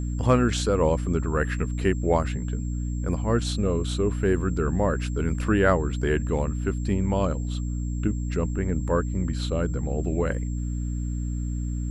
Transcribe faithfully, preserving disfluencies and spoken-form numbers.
The hunters set off in the direction of Cape Washington, and the hard snow so favored their march that in three hours they had gone fifteen miles, Duke jumping and barking beside them all the way.